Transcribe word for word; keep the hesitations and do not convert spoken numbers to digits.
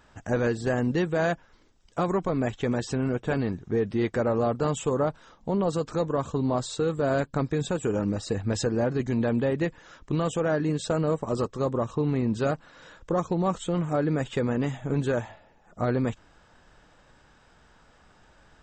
əvəzləndi və Avropa Məhkəməsinin ötən il verdiyi qərarlardan sonra onun azadlığa buraxılması və kompensasiya ödənilməsi məsələləri də gündəmdə idi. Bundan sonra Əli İnsanov azadlığa buraxılmayınca buraxılmaq üçün Ali Məhkəməni öncə Ali Məhkəməni